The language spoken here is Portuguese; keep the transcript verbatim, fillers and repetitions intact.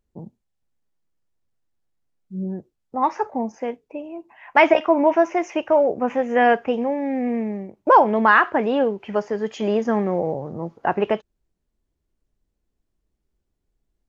Hum, Nossa, com certeza. Mas aí como vocês ficam, vocês ah, têm um, bom, no mapa ali, o que vocês utilizam no, no aplicativo.